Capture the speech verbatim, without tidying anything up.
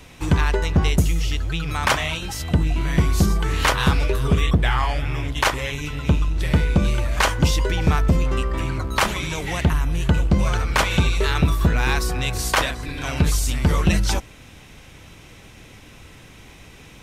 I think that you should be my main squeeze. I'ma put it down on your daily. You should be my queen. You know what I mean? I'm the flyest nigga stepping on the scene. Girl, let your